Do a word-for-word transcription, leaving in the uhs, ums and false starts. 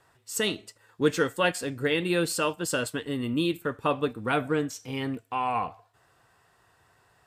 saint, which reflects a grandiose self-assessment and a need for public reverence and awe.